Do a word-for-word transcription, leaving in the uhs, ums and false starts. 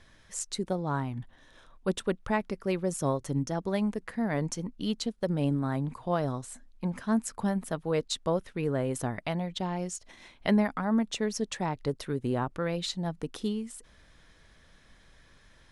to the line, which would practically result in doubling the current in each of the mainline coils, in consequence of which both relays are energized and their armatures attracted through the operation of the keys.